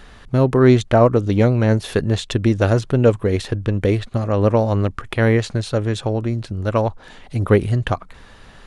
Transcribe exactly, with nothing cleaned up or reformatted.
Milbury's doubt of the young man's fitness to be the husband of Grace had been based not a little on the precariousness of his holdings and little in Great Hintock.